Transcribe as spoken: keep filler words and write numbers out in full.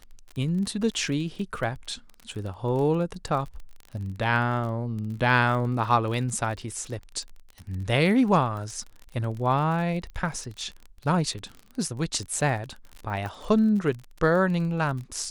Into the tree he crept, through the hole at the top, and down, down the hollow inside he slipped. And there he was, in a wide passage, lighted, as the witch had said, by a hundred burning lamps.